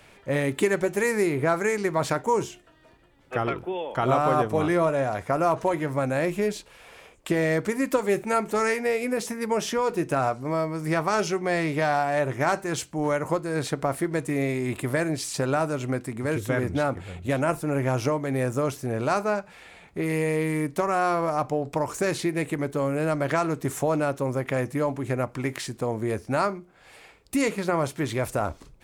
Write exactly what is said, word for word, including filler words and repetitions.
Ε, κύριε Πετρίδη, Γαβρίλη, μας ακούς? Καλ, καλό Α, απόγευμα. Πολύ ωραία. Καλό απόγευμα να έχεις. Και επειδή το Βιετνάμ τώρα είναι, είναι στη δημοσιότητα, διαβάζουμε για εργάτες που έρχονται σε επαφή με την κυβέρνηση της Ελλάδας, με την κυβέρνηση, κυβέρνηση του Βιετνάμ, κυβέρνηση. για να έρθουν εργαζόμενοι εδώ στην Ελλάδα. Ε, τώρα από προχθές είναι και με τον, ένα μεγάλο τυφώνα των δεκαετιών που είχε αναπλήξει τον Βιετνάμ. Τι έχεις να μας πεις για αυτά?